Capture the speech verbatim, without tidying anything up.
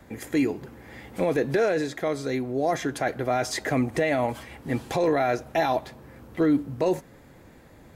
field. And what that does is causes a washer type device to come down and polarize out through both